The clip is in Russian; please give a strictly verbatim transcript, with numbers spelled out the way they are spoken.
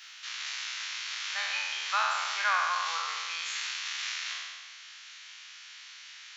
Новинки двадцать первого года песни.